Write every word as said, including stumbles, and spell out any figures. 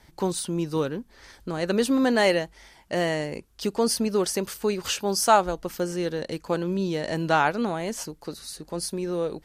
consumidor, não é? Da mesma maneira uh, que o consumidor sempre foi o responsável para fazer a economia andar, não é? Se o, se o consumidor,